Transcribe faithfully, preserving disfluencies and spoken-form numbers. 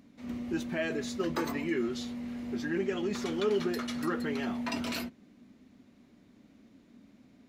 this pad is still good to use, because you're going to get at least a little bit dripping out.